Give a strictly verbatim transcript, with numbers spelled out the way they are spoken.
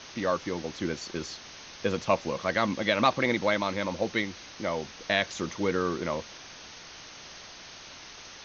P R field goal, too, that's, is is a tough look. Like, I'm again, I'm not putting any blame on him. I'm hoping, you know, X or Twitter, you know,